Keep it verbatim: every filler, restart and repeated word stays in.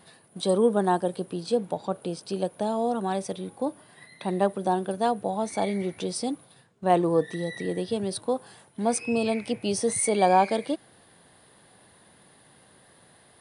ज़रूर बना करके पीजिए, बहुत टेस्टी लगता है और हमारे शरीर को ठंडक प्रदान करता है और बहुत सारी न्यूट्रिशन वैल्यू होती है। तो ये देखिए, हम इसको मस्क मेलन की पीसेस से लगा करके